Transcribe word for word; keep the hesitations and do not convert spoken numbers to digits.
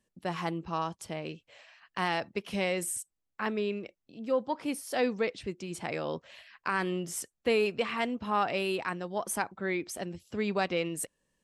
the hen party, uh, because I mean, your book is so rich with detail, and the the hen party and the WhatsApp groups and the three weddings.